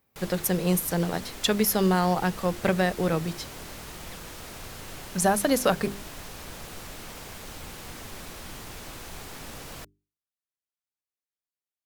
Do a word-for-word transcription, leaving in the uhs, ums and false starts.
To chcem inscenovať. Čo by som mal ako prvé urobiť? V zásade sú aký...